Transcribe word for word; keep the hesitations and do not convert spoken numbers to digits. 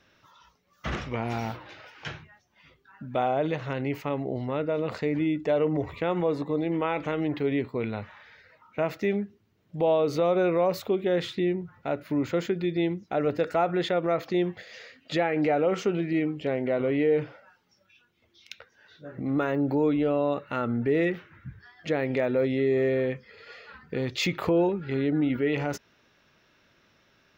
و بله حنیف هم اومد الان، خیلی در رو محکم باز کنیم. مرد هم اینطوریه کلا. رفتیم بازار راسکو گشتیم، حد فروشاشو دیدیم. البته قبلش هم رفتیم جنگلاشو دیدیم، جنگلای منگو یا انبه، جنگلای چیکو، یه میوه‌ای هست